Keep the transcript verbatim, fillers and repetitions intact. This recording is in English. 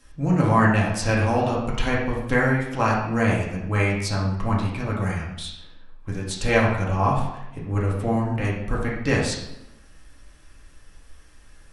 One of our nets had hauled up a type of very flat ray that weighed some twenty kilograms. With its tail cut off, it would have formed a perfect disc.